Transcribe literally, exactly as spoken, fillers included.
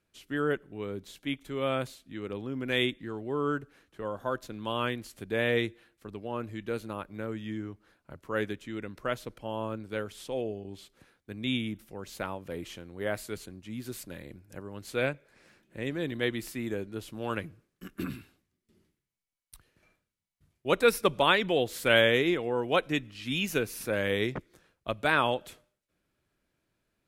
Spirit would speak to us. You would illuminate your word to our hearts and minds today. For the one who does not know you, I pray that you would impress upon their souls the need for salvation. We ask this in Jesus' name. Everyone said, amen. You may be seated this morning. What does the Bible say, or what did Jesus say about